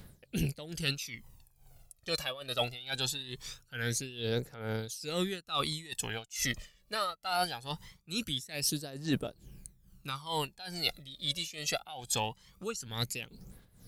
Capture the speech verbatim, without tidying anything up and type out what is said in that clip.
冬天去，就台湾的冬天应该就是可能是可能十二月到一月左右去。那大家讲说，你比赛是在日本，然后但是你你异地训练去澳洲，为什么要这样？